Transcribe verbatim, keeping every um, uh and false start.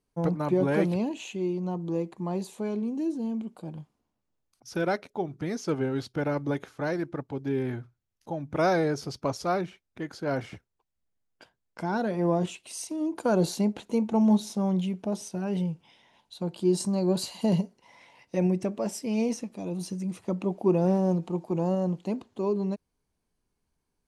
Não, Na pior que eu Black. nem achei na Black, mas foi ali em dezembro, cara. Será que compensa, velho, eu esperar a Black Friday para poder comprar essas passagens? O que que você acha? Cara, eu acho que sim, cara. Sempre tem promoção de passagem. Só que esse negócio é, é muita paciência, cara. Você tem que ficar procurando, procurando o tempo todo, né?